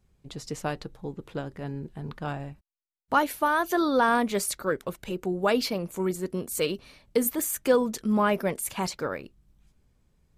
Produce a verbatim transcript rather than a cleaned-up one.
just decide to pull the plug and, and go. By far the largest group of people waiting for residency is the skilled migrants category.